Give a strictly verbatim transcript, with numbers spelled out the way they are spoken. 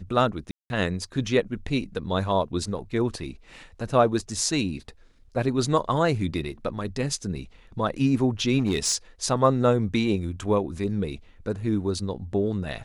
blood with these hands could yet repeat that my heart was not guilty, that I was deceived, that it was not I who did it, but my destiny, my evil genius, some unknown being who dwelt within me, but who was not born there.